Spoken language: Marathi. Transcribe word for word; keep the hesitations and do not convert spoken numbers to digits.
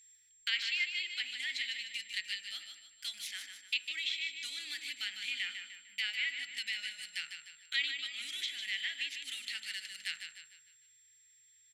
आशियातील पहिला जलविद्युत प्रकल्प कंसात एकोणीसशे दोन मध्ये बांधलेला डाव्या धबधब्यावर होता आणि बंगळुरू शहराला वीज पुरवठा करत होता.